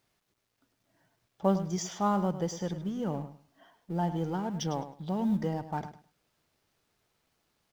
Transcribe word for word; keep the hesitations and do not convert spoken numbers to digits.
Post disfalo de Serbio la vilaĝo longe apartenis al Serbio.